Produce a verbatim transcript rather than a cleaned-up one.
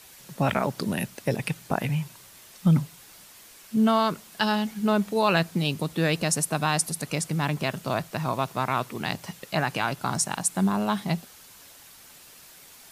varautuneet eläkepäiviin? Anu. No äh, noin puolet niin kuin työikäisestä väestöstä keskimäärin kertoo, että he ovat varautuneet eläkeaikaan säästämällä. Et